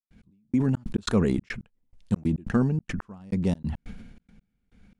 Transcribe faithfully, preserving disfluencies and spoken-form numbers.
We were not discouraged, and we determined to try again.